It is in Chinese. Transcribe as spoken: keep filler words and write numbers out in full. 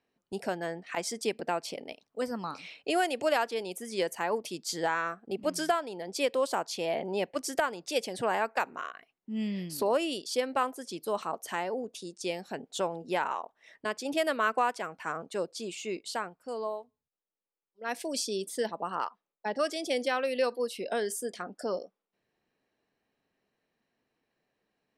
你可能还是借不到钱呢。为什么？因为你不了解你自己的财务体质啊，你不知道你能借多少钱、嗯、你也不知道你借钱出来要干嘛。嗯，所以先帮自己做好财务体检很重要。那今天的麻瓜讲堂就继续上课咯。我们来复习一次好不好？摆脱金钱焦虑六部曲二十四堂课。